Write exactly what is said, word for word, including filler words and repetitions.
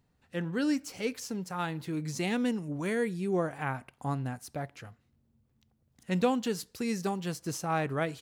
And really take some time to examine where you are at on that spectrum. And don't just, please don't just decide right